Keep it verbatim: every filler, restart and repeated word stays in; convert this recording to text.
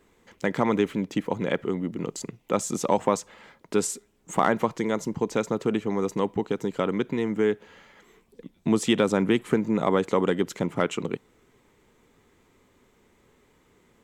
dann kann man definitiv auch eine App irgendwie benutzen. Das ist auch was, das vereinfacht den ganzen Prozess natürlich, wenn man das Notebook jetzt nicht gerade mitnehmen will. Muss jeder seinen Weg finden, aber ich glaube, da gibt es kein Falsch und Richtig.